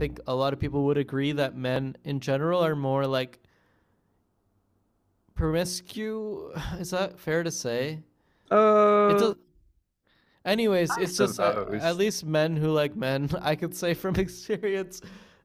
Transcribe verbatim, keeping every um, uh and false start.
think a lot of people would agree that men in general are more like promiscuous. Is that fair to say? Uh. It's a, anyways, I it's suppose. just uh, at least men who like men. I could say from experience.